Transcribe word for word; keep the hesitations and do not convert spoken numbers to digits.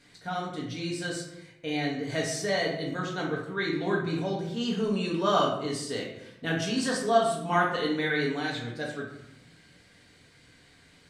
come to Jesus and has said in verse number three, Lord, behold, he whom you love is sick. Now, Jesus loves Martha and Mary and Lazarus. That's for